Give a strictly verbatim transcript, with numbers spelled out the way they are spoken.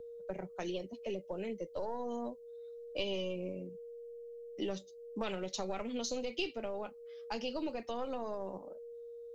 perros calientes que le ponen de todo. Eh, los, bueno, los chaguarmas no son de aquí, pero bueno, aquí como que todo lo...